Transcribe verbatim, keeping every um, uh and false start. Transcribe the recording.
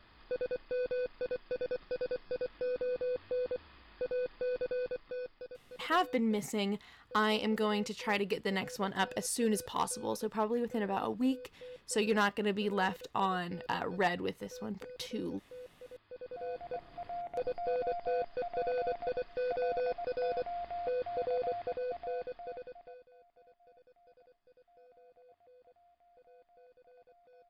Have been missing. I am going to try to get the next one up as soon as possible, so probably within about a week, so you're not going to be left on uh, red with this one for too long.